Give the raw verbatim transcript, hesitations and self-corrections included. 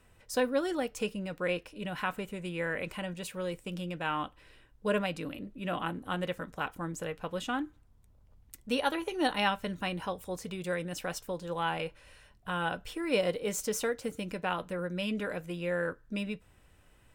So I really like taking a break, you know, halfway through the year and kind of just really thinking about what am I doing, you know, on, on the different platforms that I publish on. The other thing that I often find helpful to do during this Restful July uh, period is to start to think about the remainder of the year, maybe